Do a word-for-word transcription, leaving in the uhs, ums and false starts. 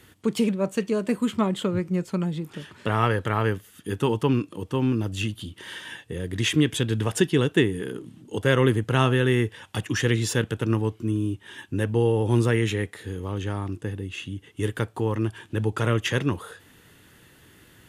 po těch dvaceti letech už má člověk něco nažito. Právě, právě. Je to o tom, o tom nadžití. Když mě před dvaceti lety o té roli vyprávěli, ať už režisér Petr Novotný, nebo Honza Ježek, Valžán tehdejší, Jirka Korn, nebo Karel Černoch,